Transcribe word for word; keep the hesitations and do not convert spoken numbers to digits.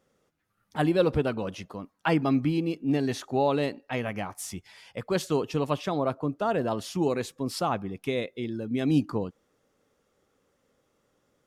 a livello pedagogico, ai bambini, nelle scuole, ai ragazzi. E questo ce lo facciamo raccontare dal suo responsabile, che è il mio amico